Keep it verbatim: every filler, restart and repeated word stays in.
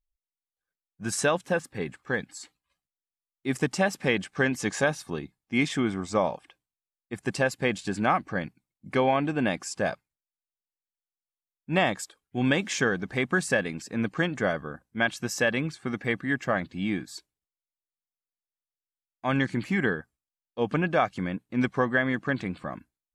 The self-test page prints. If the test page prints successfully, the issue is resolved. If the test page does not print, go on to the next step. Next, we'll make sure the paper settings in the print driver match the settings for the paper you're trying to use. On your computer, open a document in the program you're printing from.